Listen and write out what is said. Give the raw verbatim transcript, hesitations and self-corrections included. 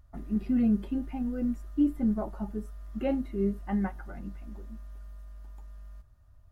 including king penguins, eastern rockhoppers, gentoos, and macaroni penguins.